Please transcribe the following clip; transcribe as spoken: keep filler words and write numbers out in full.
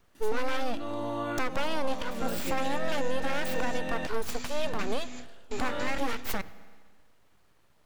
भने तपाईँ अनि आफू स्वयंलाई निराश गरेपछि सुखी भने ढङ्ग लाग्छ।